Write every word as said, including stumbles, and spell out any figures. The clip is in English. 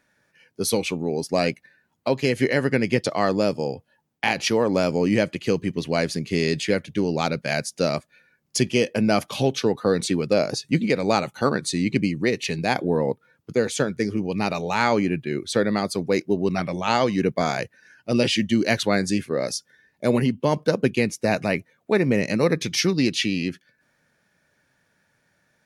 the social rules. Like, okay, if you're ever going to get to our level, at your level, you have to kill people's wives and kids. You have to do a lot of bad stuff to get enough cultural currency with us. You can get a lot of currency. You can be rich in that world, but there are certain things we will not allow you to do. Certain amounts of weight we will not allow you to buy unless you do X, Y, and Z for us. And when he bumped up against that, like, wait a minute, in order to truly achieve